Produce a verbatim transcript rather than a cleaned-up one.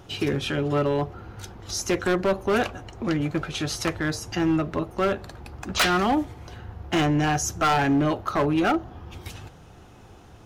Here's your little sticker booklet where you can put your stickers in the booklet journal, and that's by Milk Koya.